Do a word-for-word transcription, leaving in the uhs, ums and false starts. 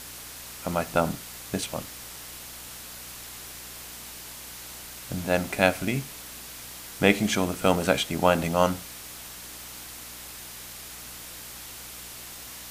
and my thumb, this one. And then carefully, making sure the film is actually winding on,